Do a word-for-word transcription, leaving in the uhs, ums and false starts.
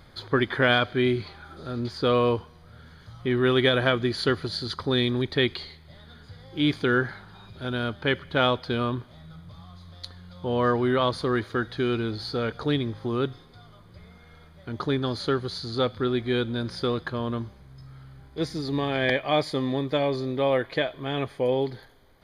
It's pretty crappy, and so you really got to have these surfaces clean. We take ether and a paper towel to them, or we also refer to it as uh, cleaning fluid, and clean those surfaces up really good and then silicone them. This is my awesome one thousand dollar cat manifold.